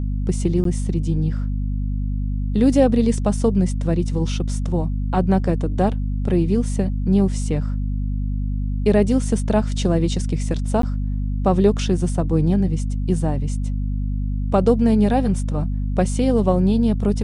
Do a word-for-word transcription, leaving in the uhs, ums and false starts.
поселилась среди них. Люди обрели способность творить волшебство, однако этот дар проявился не у всех. И родился страх в человеческих сердцах, повлекший за собой ненависть и зависть. Подобное неравенство посеяло волнение против